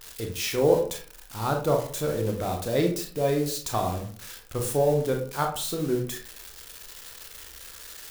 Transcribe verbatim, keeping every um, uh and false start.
In short, our doctor in about eight days' time performed an absolute